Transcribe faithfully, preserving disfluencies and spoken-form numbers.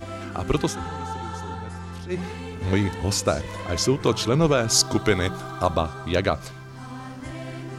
A proto s tři moji hosté. A jsou to členové skupiny Abba Jaga.